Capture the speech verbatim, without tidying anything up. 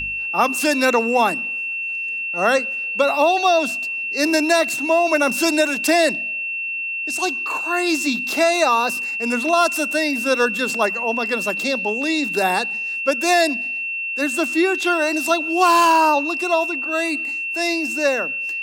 I'm sitting at a one, all right? But almost in the next moment, I'm sitting at a ten. It's like crazy chaos, and there's lots of things that are just like, oh my goodness, I can't believe that. But then there's the future, and it's like, wow, look at all the great things there.